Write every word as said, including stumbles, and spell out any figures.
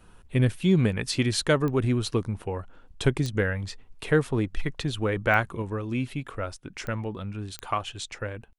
In a few minutes he discovered what he was looking for, took his bearings, carefully picked his way back over a leafy crust that trembled under his cautious tread.